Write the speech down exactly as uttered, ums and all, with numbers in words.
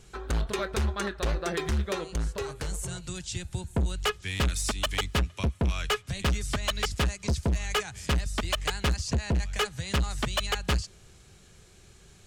Tu vai tomar uma retada da rede galopão. Tá dançando tipo puta. Vem assim, vem com papai. Vem que vem no esfrega, esfrega. É pica na xereca, vem novinha das